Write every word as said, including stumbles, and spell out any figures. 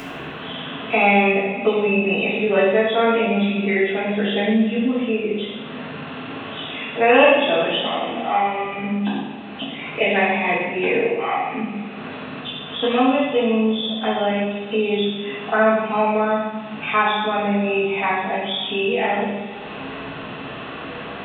And believe me, if you like that song and if you hear twenty percent, you will hate it. And I like this other song, um, If I Had You. Um, some other things I like is Arnold Palmer, half lemonade, half iced tea. I like